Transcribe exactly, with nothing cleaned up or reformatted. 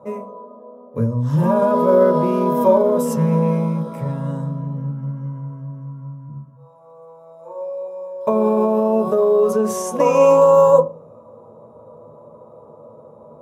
will never be forsaken. All those asleep